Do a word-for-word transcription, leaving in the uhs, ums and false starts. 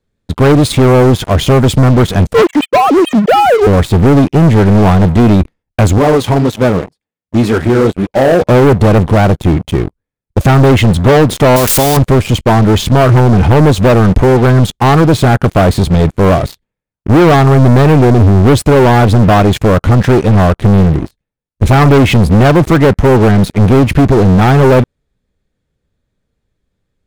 His greatest heroes are service members and first responders who died or are severely injured in the line of duty, as well as homeless veterans. These are heroes we all owe a debt of gratitude to. The Foundation's Gold Star, Fallen First Responders, Smart Home, and Homeless Veteran programs honor the sacrifices made for us. We're honoring the men and women who risk their lives and bodies for our country and our communities. The Foundation's Never Forget programs engage people in nine eleven